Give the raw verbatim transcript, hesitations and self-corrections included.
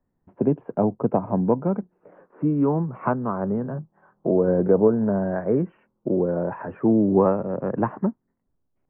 ستريبس أو قطع همبرجر. في يوم حنوا علينا وجابوا لنا عيش وحشوه لحمة